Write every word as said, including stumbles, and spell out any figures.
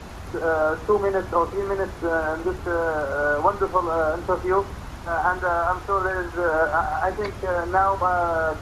uh, two minutes or three minutes uh, in this uh, uh, wonderful uh, interview. Uh, and uh, I'm sure there is, uh, I think uh, now uh,